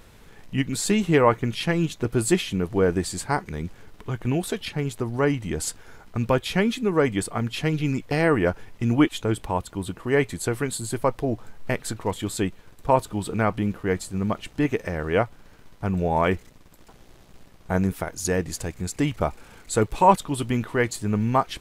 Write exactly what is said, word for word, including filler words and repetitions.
You can see here I can change the position of where this is happening, but I can also change the radius, and by changing the radius I'm changing the area in which those particles are created. So for instance, if I pull X across, you'll see particles are now being created in a much bigger area, and Y, and in fact Z is taking us deeper. So particles are being created in a much